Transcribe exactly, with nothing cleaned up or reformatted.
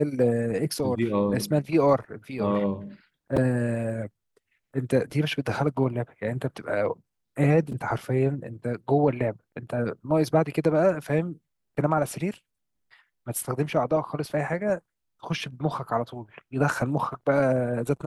الاكس ار، الفي ار. اسمها الفي ار، الفي ار. اه. انت دي مش بتدخلك جوه اللعبه، يعني انت بتبقى قاعد، انت حرفيا انت جوه اللعبه، انت ناقص بعد كده بقى فاهم، تنام على السرير، ما تستخدمش اعضائك خالص في اي حاجه، تخش بمخك على طول، يدخل مخك بقى ذات